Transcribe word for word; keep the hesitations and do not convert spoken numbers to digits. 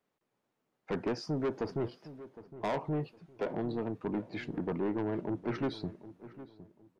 Vergessen wird das nicht, auch nicht bei unseren politischen Überlegungen und Beschlüssen.